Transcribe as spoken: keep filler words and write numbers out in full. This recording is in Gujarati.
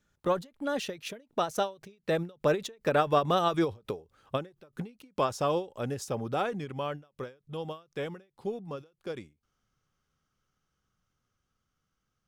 પ્રોજેક્ટના શૈક્ષણિક પાસાઓથી તેમનો પરિચય કરાવવામાં આવ્યો હતો અને તકનીકી પાસાઓ અને સમુદાય નિર્માણના પ્રયત્નોમાં તેમણે ખૂબ મદદ કરી.